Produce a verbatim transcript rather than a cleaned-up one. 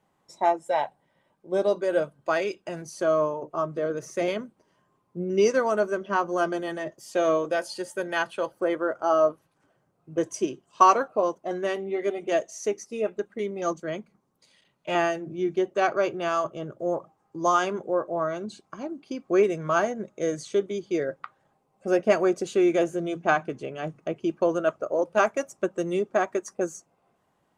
has that little bit of bite, and so um, they're the same. Neither one of them have lemon in it, so that's just the natural flavor of the tea, hot or cold. And then you're going to get sixty of the pre-meal drink, and you get that right now in or lime or orange. I keep waiting. Mine is should be here because I can't wait to show you guys the new packaging. I, I keep holding up the old packets, but the new packets, because